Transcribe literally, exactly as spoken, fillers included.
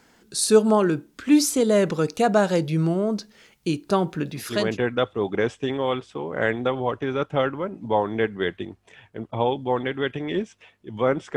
sûrement le plus célèbre cabaret du monde et temple du French. Invented the progress thing also, and the what is the third one? Bounded waiting. And how bounded waiting is? Once